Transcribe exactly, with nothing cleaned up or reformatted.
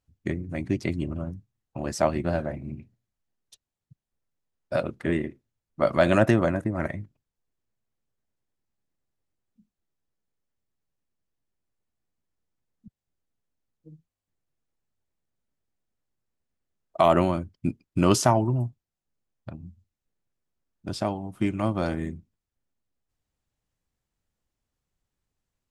Kiểu bạn cứ trải nghiệm thôi, còn về sau thì có thể bạn ờ, kiểu gì. Bạn, bạn có nói tiếp, bạn nói tiếp hồi nãy. Ờ đúng rồi. N- nửa sau đúng không? Ừ. Nửa sau phim nói về